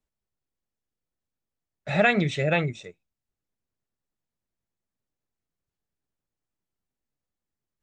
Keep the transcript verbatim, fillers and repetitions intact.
Herhangi bir şey, herhangi bir şey.